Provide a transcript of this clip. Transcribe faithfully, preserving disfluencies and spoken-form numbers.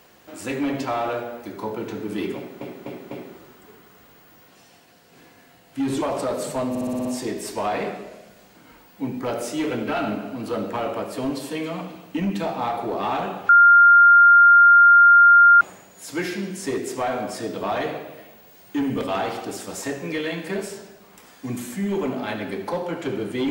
Segmentale, gekoppelte Bewegung. Wir suchen Absatz von C zwei und platzieren dann unseren Palpationsfinger interarkual zwischen C zwei und C drei im Bereich des Facettengelenkes und führen eine gekoppelte Bewegung